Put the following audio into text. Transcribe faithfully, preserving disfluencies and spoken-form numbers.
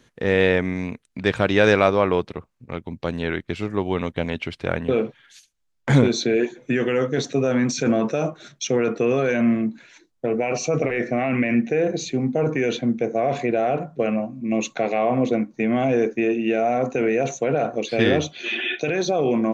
em, dejaría de lado al otro, al compañero, y que eso es lo bueno que han hecho este año. Sí, sí, sí. Yo creo que esto también se nota, sobre todo en el Barça tradicionalmente, si un partido se empezaba a girar, bueno, nos cagábamos encima y, decía, y ya te veías fuera. O sea, Sí, ibas tres a uno